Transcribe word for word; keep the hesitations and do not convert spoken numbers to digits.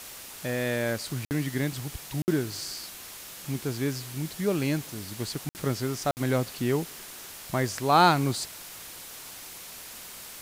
é, surgiram de grandes rupturas, muitas vezes muito violentas. E você, como francesa, sabe melhor do que eu, mas lá nos